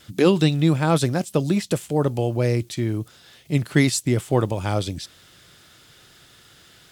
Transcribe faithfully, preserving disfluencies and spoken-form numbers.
building new housing. That's the least affordable way to increase the affordable housing.